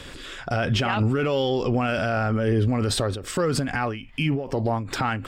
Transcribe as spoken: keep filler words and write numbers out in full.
Uh, John yep. Riddle one, um, is one of the stars of Frozen. Ali Ewoldt, a longtime